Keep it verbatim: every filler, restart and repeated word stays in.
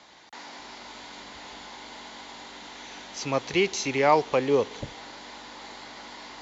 смотреть сериал полет